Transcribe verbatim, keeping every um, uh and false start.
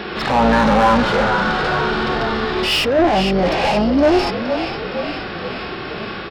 What's going on around you? Sure, I'm entertainment.